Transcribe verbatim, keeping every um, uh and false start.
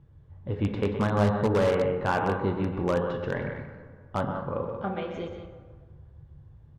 If you take my life away, God will give you blood to drink. Unquote. Amazing.